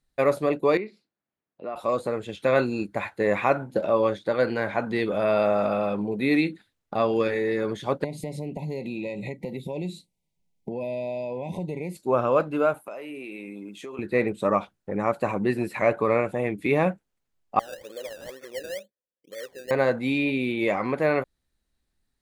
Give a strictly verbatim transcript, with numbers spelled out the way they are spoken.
راس مال كويس. لا خلاص، انا مش هشتغل تحت حد، او هشتغل ان حد يبقى مديري، او مش هحط نفسي مثلا تحت ال- الحتة دي خالص. و- وهاخد الريسك وهودي بقى في اي شغل تاني بصراحة. يعني هفتح بيزنس حاجات كورونا انا فاهم فيها، اعرف ان انا أتعلم منها، بحيث ان انا دي عامة.